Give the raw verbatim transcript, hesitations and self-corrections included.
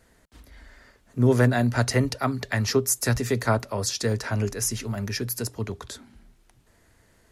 Nur wenn ein Patentamt ein Schutzzertifikat ausstellt, handelt es sich um ein geschütztes Produkt.